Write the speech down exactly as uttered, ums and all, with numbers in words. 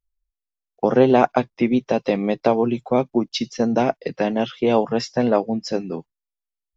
Horrela, aktibitate metabolikoa gutxitzen da eta energia aurrezten laguntzen du.